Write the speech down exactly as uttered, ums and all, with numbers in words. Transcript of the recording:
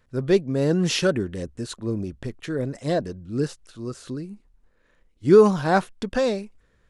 The big man shuddered at this gloomy picture and added listlessly, "You'll have to pay.